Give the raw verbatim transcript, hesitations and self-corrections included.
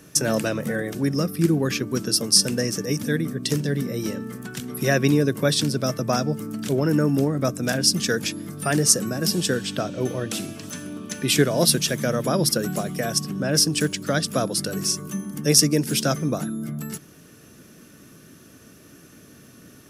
in Alabama area, we'd love for you to worship with us on Sundays at eight thirty or ten thirty a.m. If you have any other questions about the Bible or want to know more about the Madison Church, find us at madison church dot org. Be sure to also check out our Bible study podcast, Madison Church of Christ Bible Studies. Thanks again for stopping by.